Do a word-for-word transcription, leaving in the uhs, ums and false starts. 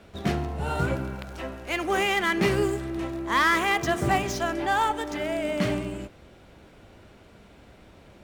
And when I knew I had to face another day,